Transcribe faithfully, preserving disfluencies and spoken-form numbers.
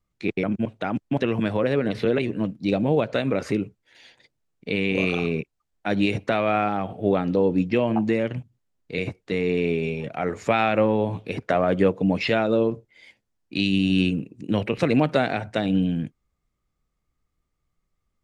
que éramos, estábamos entre los mejores de Venezuela y nos llegamos a jugar hasta en Brasil. Wow. Eh, Allí estaba jugando Beyonder, este, Alfaro, estaba yo como Shadow y nosotros salimos hasta, hasta en,